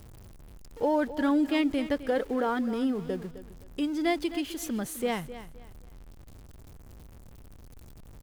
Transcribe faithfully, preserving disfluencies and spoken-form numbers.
होर त्र'ऊं घैंटें तक्कर उड़ान नेईं उड्डग। इंजनै च किश समस्या ऐ।